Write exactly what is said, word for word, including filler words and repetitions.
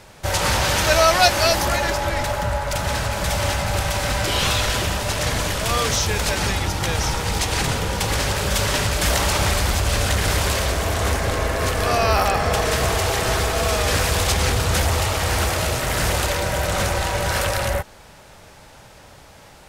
All right, oh, it's right next to me. Oh shit, that thing is pissed. Ah.